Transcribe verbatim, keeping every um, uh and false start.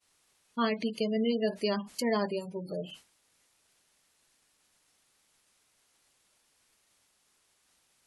हाँ ठीक है, मैंने रख दिया, चढ़ा दिया कुकर।